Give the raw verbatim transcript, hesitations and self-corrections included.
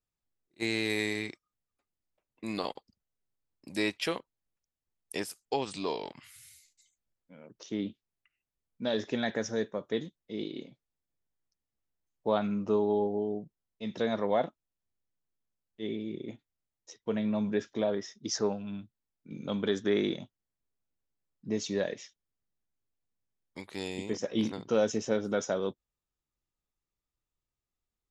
Eh, no, de hecho es Oslo. Ok. No, es que en la casa de papel, eh, cuando entran a robar, eh, se ponen nombres claves y son nombres de, de ciudades. Ok, Y pues y no, todas esas las adoptan.